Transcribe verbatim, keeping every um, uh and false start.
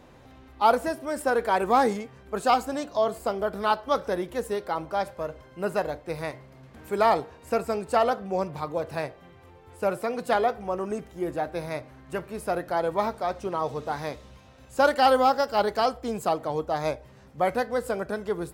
RSS में सरकार्यवाही प्रशासनिक और संगठनात्मक तरीके से कामकाज पर नजर रखते हैं। फिलहाल सरसंघ चालक मोहन भागवत हैं। सरसंघ चालक मनोनीत किए जाते हैं, जबकि सरकार्यवाह का चुनाव होता है। सरकार्यवाह का कार्यकाल तीन साल का होता है। बैठक में संगठन के